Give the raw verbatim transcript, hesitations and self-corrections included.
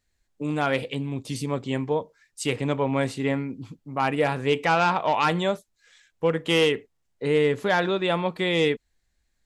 una vez en muchísimo tiempo, si es que no podemos decir en varias décadas o años, porque eh, fue algo, digamos, que